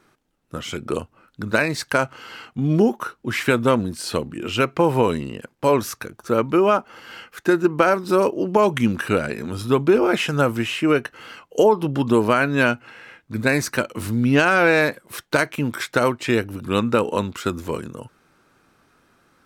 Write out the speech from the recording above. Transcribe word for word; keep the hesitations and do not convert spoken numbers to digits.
naszego Gdańska, mógł uświadomić sobie, że po wojnie Polska, która była wtedy bardzo ubogim krajem, zdobyła się na wysiłek odbudowania Gdańska w miarę w takim kształcie, jak wyglądał on przed wojną.